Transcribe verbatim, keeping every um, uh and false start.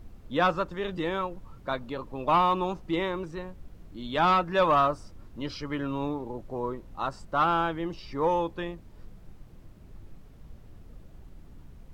Я затвердел, как Геркуланум в Пемзе, и я для вас не шевельну рукой. Оставим счеты.